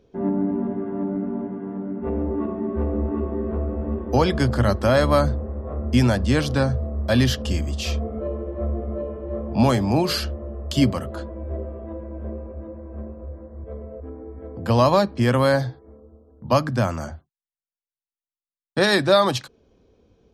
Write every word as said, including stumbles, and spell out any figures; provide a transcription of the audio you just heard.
Ольга Каратаева и Надежда Олешкевич. Мой муж – киборг. Глава первая. Богдана. «Эй, дамочка,